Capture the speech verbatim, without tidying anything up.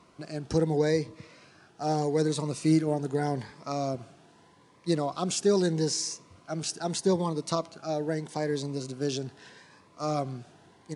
and put them away, uh, whether it's on the feet or on the ground. Uh, you know, I'm still in this. I'm st I'm still one of the top uh, ranked fighters in this division. Um,